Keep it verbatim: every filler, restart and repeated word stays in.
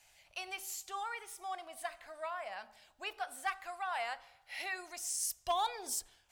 In this story this morning with Zechariah, we've got Zechariah who responds